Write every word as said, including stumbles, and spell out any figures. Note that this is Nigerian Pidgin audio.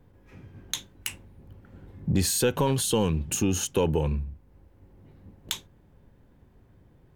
The second son too stubborn.